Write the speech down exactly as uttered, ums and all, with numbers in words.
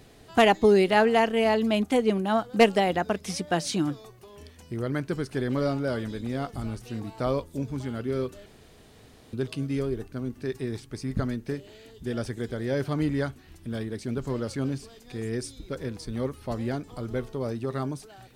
para poder hablar realmente de una verdadera participación. Igualmente, pues queremos darle la bienvenida a nuestro invitado, un funcionario del Quindío, directamente, eh, específicamente de la Secretaría de Familia, en la Dirección de Poblaciones, que es el señor Fabián Alberto Vadillo Ramos,